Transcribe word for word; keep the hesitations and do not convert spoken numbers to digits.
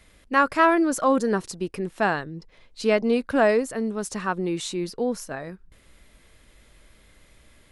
Now Karen was old enough to be confirmed. She had new clothes and was to have new shoes also.